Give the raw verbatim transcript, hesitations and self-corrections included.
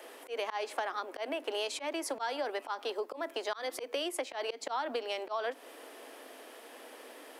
रिहाइश फराहम करने के लिए शहरी सूबाई और वफाकी हुकूमत की जानिब से तेईस इशारिया चार बिलियन डॉलर